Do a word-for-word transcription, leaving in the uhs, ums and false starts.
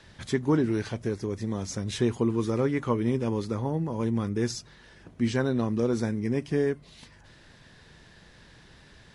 چه گلی روی خط ارتباطی ما هستن. شیخ الوزراء کابینه دوازدهم آقای مهندس بیژن نامدار زنگنه که